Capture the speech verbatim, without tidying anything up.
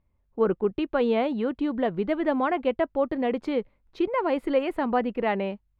ஒரு குட்டிப் பையன் யூட்யூப்ல விதவிதமான கெட்டப் போட்டு நடிச்சு, சின்ன வயசுலயே சம்பாதிக்கறானே...